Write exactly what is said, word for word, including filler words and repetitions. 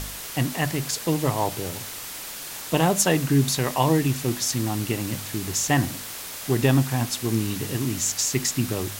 an ethics overhaul bill, but outside groups are already focusing on getting it through the Senate, where Democrats will need at least sixty votes.